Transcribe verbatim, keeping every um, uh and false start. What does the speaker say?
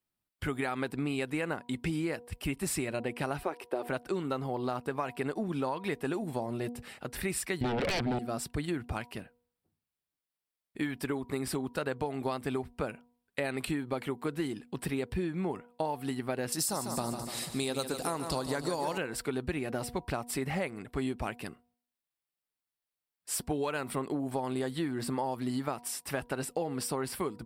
Programmet Medierna i P ett kritiserade Kalla fakta för att undanhålla att det varken är olagligt eller ovanligt att friska djur avlivas på djurparker. Utrotningshotade bongoantiloper, en kubakrokodil och tre pumor avlivades i samband med att ett antal jagarer skulle beredas på plats i ett hägn på djurparken. Spåren från ovanliga djur som avlivats tvättades omsorgsfullt